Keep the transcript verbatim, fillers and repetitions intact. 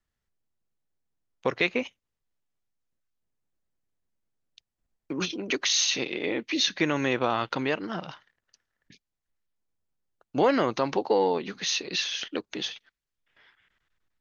¿Por qué qué? Pues, yo qué sé, pienso que no me va a cambiar nada. Bueno, tampoco, yo qué sé, es lo que pienso yo.